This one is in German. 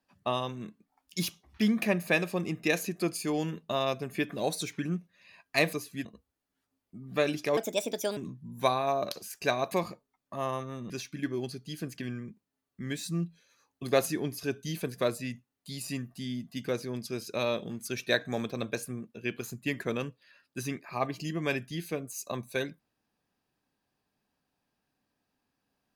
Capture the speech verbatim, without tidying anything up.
Ähm, ich bin kein Fan davon, in der Situation äh, den vierten auszuspielen. Einfach, dass wir, weil ich glaube, zu der Situation war es klar, einfach ähm, das Spiel über unsere Defense gewinnen müssen und quasi unsere Defense quasi die sind, die, die quasi unseres, äh, unsere Stärken momentan am besten repräsentieren können. Deswegen habe ich lieber meine Defense am Feld